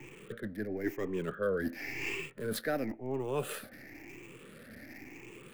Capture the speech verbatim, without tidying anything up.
I could get away from you in a hurry. And it's got an on-off